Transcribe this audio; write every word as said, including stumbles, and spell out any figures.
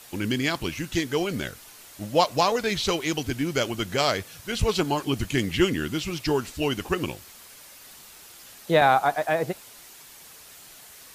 in Minneapolis. You can't go in there. Why, why were they so able to do that with a guy? This wasn't Martin Luther King Junior This was George Floyd, the criminal. Yeah, I, I think